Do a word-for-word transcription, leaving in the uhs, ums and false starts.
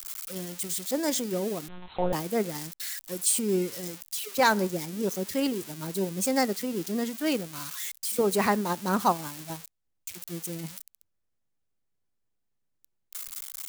呃，就是真的是由我们后来的人，呃，去呃去这样的演绎和推理的嘛？就我们现在的推理真的是对的吗？其实我觉得还蛮蛮好玩的，对对对。